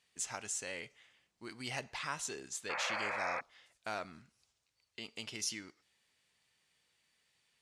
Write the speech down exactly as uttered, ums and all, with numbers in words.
is how to say, we, we had passes that she gave out um, in, in case you